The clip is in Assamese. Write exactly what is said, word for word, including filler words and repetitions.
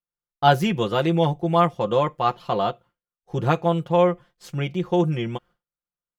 আজি বজালী মহকুমাৰ সদৰ পাঠশালাত সুধাকণ্ঠৰ স্মৃতিসৌধ নিৰ্মাণ